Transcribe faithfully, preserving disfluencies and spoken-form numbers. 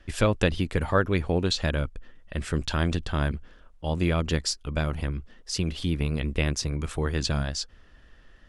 He felt that he could hardly hold his head up, and from time to time all the objects about him seemed heaving and dancing before his eyes.